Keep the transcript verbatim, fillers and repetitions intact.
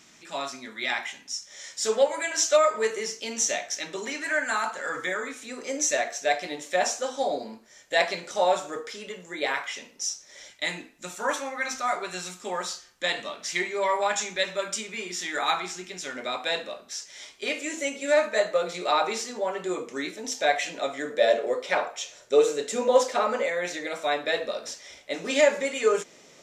causing your reactions. So what we're going to start with is insects. And believe it or not, there are very few insects that can infest the home that can cause repeated reactions. And the first one we're going to start with is, of course, bedbugs. Here you are watching Bedbug T V, so you're obviously concerned about bedbugs. If you think you have bedbugs, you obviously want to do a brief inspection of your bed or couch. Those are the two most common areas you're going to find bedbugs. And we have videos